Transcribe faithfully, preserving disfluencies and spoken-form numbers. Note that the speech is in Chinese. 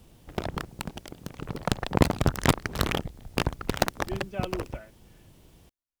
冤家路窄。